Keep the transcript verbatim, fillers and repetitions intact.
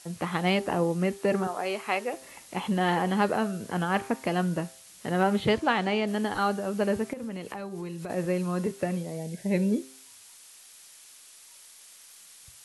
امتحانات او ميد ترم او اي حاجه، احنا انا هبقى م- انا عارفه الكلام ده. انا بقى مش هيطلع عينيا ان انا اقعد افضل اذاكر من الاول بقى زي المواد التانية، يعني فاهمني.